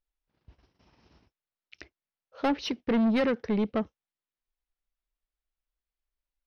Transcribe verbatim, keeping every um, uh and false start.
Хавчик, премьера клипа.